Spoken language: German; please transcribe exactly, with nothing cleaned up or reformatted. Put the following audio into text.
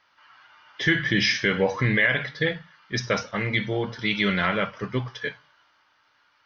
Typisch für Wochenmärkte ist das Angebot regionaler Produkte.